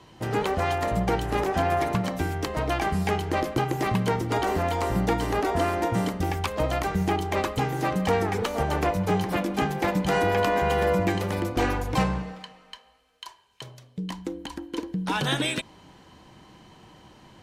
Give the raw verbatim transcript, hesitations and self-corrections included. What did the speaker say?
Anani